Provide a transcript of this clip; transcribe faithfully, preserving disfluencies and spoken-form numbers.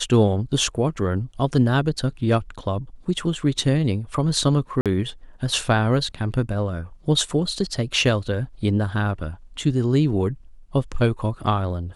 stormed the squadron of the Naugatuck Yacht Club, which was returning from a summer cruise as far as Campobello, was forced to take shelter in the harbour to the leeward of Pocock Island.